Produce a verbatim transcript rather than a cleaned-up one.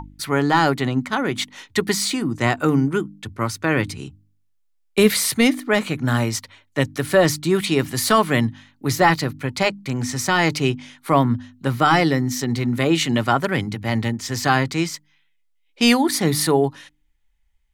were allowed and encouraged to pursue their own route to prosperity. If Smith recognized that the first duty of the sovereign was that of protecting society from the violence and invasion of other independent societies, he also saw